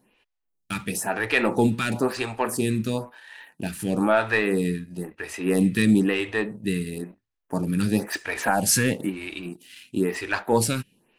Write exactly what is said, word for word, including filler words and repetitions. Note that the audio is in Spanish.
A pesar de que no comparto cien por ciento la forma de- del presidente Milei de, de, por lo menos de expresarse y, y- y decir las cosas,